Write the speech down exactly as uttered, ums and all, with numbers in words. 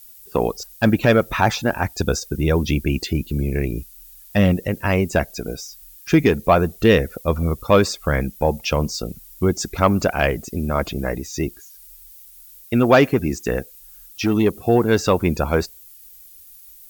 thoughts and became a passionate activist for the L G B T community and an AIDS activist, triggered by the death of her close friend Bob Johnson, who had succumbed to AIDS in nineteen eighty-six. In the wake of his death, Julia poured herself into hosting